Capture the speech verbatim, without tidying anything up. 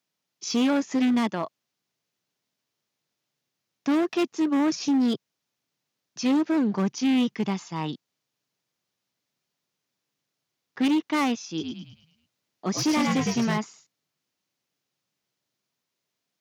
使用するなど。凍結防止に十分ご注意ください。繰り返しお知らせします。